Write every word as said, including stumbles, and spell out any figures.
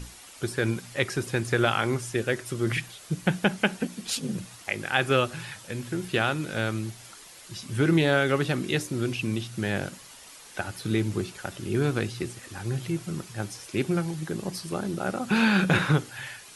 Bisschen existenzielle Angst direkt zu Beginn. Nein, also in fünf Jahren, ähm, ich würde mir, glaube ich, am ehesten wünschen, nicht mehr da zu leben, wo ich gerade lebe, weil ich hier sehr lange lebe, mein ganzes Leben lang, um genau zu sein, leider.